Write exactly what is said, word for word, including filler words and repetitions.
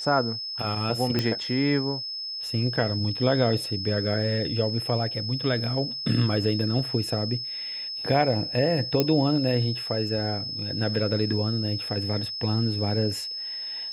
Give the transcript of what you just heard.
Ah, Algum sim, cara. objetivo? Sim, cara, muito legal esse B H. É, já ouvi falar que é muito legal, mas ainda não fui, sabe? Cara, é, todo ano, né, a gente faz a, na virada ali do ano, né, a gente faz vários planos, várias